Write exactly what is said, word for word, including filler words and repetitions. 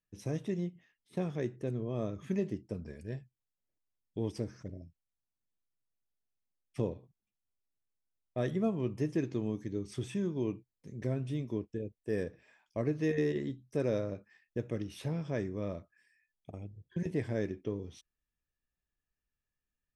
最初に上海行ったのは船で行ったんだよね。大阪から。そう。あ、今も出てると思うけど、蘇州号、鑑真号ってやって、あれで行ったら、やっぱり上海は、あの船で入ると、